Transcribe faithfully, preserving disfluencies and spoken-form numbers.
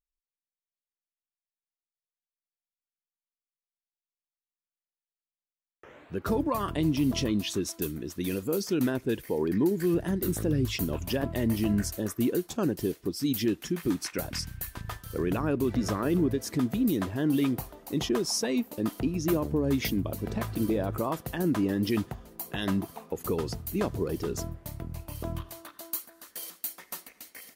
The Cobra engine change system is the universal method for removal and installation of jet engines as the alternative procedure to bootstraps. The reliable design with its convenient handling ensures safe and easy operation by protecting the aircraft and the engine and, of course, the operators.